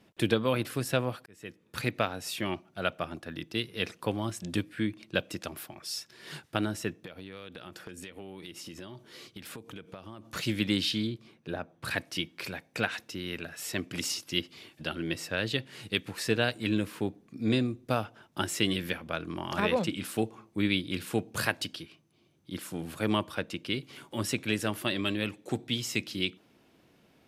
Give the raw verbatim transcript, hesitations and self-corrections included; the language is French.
Tout d'abord, il faut savoir que cette préparation à la parentalité, elle commence depuis la petite enfance. Pendant cette période entre zéro et six ans, il faut que le parent privilégie la pratique, la clarté, la simplicité dans le message. Et pour cela, il ne faut même pas enseigner verbalement. En ah réalité, bon il faut, oui, oui, il faut pratiquer. Il faut vraiment pratiquer. On sait que les enfants, Emmanuel, copient ce qui est